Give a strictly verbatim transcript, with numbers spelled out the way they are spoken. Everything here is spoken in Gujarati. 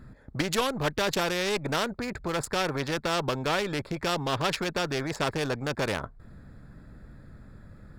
બિજોન ભટ્ટાચાર્યએ જ્ઞાનપીઠ પુરસ્કાર વિજેતા બંગાળી લેખિકા મહાશ્વેતા દેવી સાથે લગ્ન કર્યા.